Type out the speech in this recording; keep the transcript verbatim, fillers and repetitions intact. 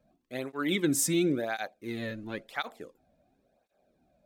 And we're even seeing that in like calculus.